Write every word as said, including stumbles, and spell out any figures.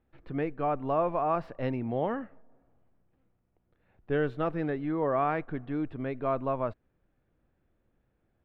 to make God love us anymore. There is nothing that you or I could do to make God love us